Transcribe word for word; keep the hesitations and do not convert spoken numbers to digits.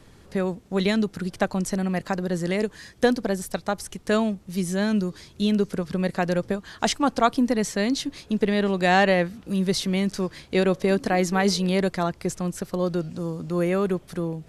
Eu, olhando para o que está acontecendo no mercado brasileiro, tanto para as startups que estão visando, indo para o mercado europeu, acho que uma troca interessante. Em primeiro lugar, é, o investimento europeu traz mais dinheiro, aquela questão que você falou do, do, do euro para o